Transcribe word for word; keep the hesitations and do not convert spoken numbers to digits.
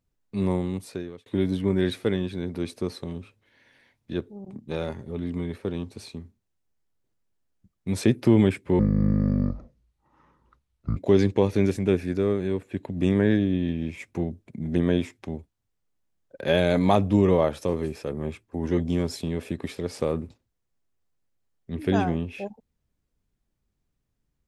Não, não sei. Eu acho que eu li de maneira diferente, né? Duas situações. E é, Hum. é, eu li de maneira diferente, assim. Não sei tu, mas, pô, coisas importantes assim da vida, eu, eu fico bem mais, tipo, bem mais, tipo, é, maduro, eu acho, talvez, sabe? Mas, tipo, o joguinho assim, eu fico estressado. Ah, Infelizmente.